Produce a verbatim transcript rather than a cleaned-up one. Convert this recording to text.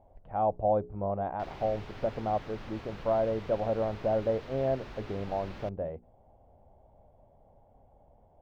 Cal Poly Pomona at home, so check them out this weekend, Friday, doubleheader on Saturday, and a game on Sunday.